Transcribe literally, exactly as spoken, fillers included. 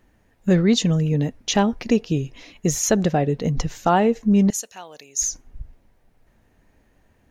The regional unit Chalkidiki is subdivided into five municipalities.